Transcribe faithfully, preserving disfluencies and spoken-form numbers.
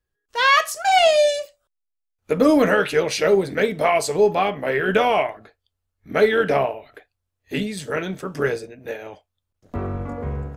That's me! The Boo and Hercule show is made possible by Mayor Dog. Mayor Dog. He's running for president now.